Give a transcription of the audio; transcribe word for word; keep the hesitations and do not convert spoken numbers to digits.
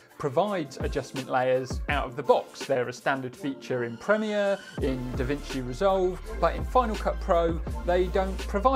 provides adjustment layers out of the box. They're a standard feature in Premiere, in DaVinci Resolve, but in Final Cut Pro, they don't provide